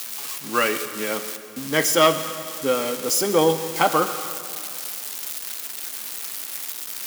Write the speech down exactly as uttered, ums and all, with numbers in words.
Right, yeah. Next up, the, the single, Pepper.